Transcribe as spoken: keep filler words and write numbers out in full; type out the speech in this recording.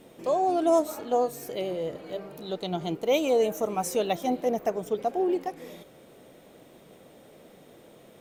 Todos los, los eh, lo que nos entregue de información la gente en esta consulta pública